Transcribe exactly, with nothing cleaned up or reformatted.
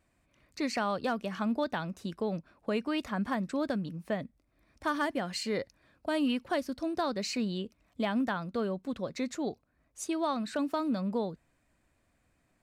至少要给韩国党提供回归谈判桌的名分。他还表示，关于快速通道的事宜，两党都有不妥之处，希望双方能够